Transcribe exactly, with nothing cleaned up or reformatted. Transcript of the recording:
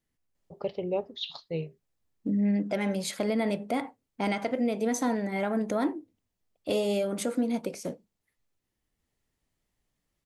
فكرت دلوقتي في شخصية. مم، تمام مش خلينا نبدأ. هنعتبر ان دي مثلا راوند واحد، إيه ونشوف مين هتكسب.